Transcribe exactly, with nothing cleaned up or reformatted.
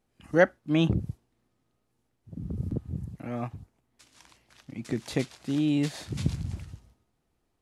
Rep me. Well, we could check these.